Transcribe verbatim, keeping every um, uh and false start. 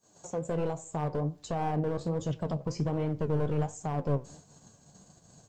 abbastanza rilassato, cioè me lo sono cercato appositamente quello rilassato.